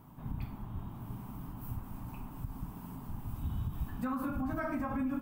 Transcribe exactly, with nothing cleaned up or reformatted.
जब उसमें पूछा था कि जब बिंदु